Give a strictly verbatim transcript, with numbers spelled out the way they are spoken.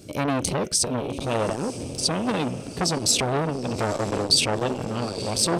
any text and it will play it out. So I'm going to, because I'm Australian, I'm going to go over to Australia and highlight Russell.